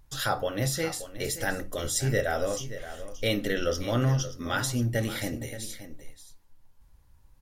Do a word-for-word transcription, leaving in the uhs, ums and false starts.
japoneses están considerados entre los monos más inteligentes.